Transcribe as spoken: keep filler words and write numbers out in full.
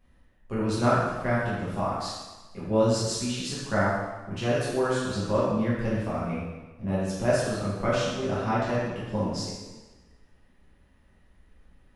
But it was not the craft of the fox. It was a species of craft which at its worst was above mere pettifogging, and at its best was unquestionably a high type of diplomacy.